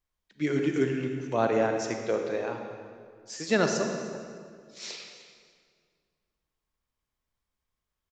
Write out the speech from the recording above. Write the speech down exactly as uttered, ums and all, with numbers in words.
Bir ölü, ölülük var yani sektörde ya. Sizce nasıl?